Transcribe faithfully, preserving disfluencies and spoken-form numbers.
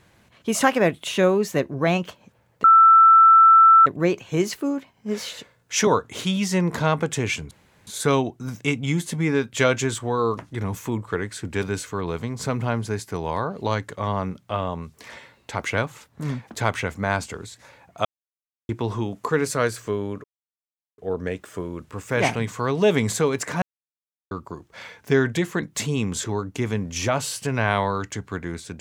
He's talking about shows that rank, that rate his food? His sh- Sure. He's in competition. So it used to be that judges were, you know, food critics who did this for a living. Sometimes they still are, like on um, Top Chef, mm. Top Chef Masters. Uh, people who criticize food or make food professionally yeah. for a living. So it's kind of a group. There are different teams who are given just an hour to produce a